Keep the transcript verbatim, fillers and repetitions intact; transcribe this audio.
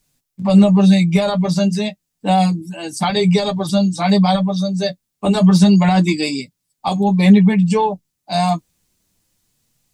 पंद्रह परसेंट ग्यारह परसेंट से साढ़े ग्यारह परसेंट साढ़े बारह परसेंट से पंद्रह परसेंट बढ़ा दी गई है। अब वो बेनिफिट जो